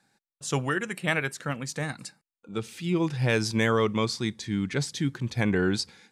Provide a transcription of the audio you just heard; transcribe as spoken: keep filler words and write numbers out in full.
So where do the candidates currently stand? The field has narrowed mostly to just two contenders.